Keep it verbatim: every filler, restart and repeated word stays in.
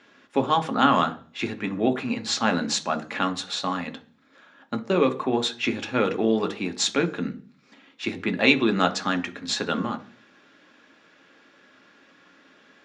For half an hour she had been walking in silence by the Count's side, and though of course she had heard all that he had spoken, she had been able in that time to consider much.